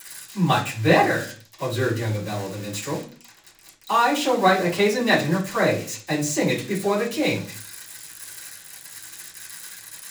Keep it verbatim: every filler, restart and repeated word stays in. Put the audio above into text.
Much better, observed young Abello the minstrel. I shall write a canzonet in her praise, and sing it before the king.